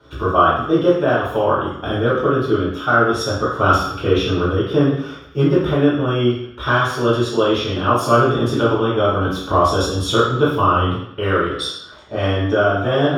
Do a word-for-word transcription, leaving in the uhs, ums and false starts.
to provide. They get that authority, and they're put into an entirely separate classification where they can independently pass legislation outside of the N C double A governance process in certain defined areas. And uh, then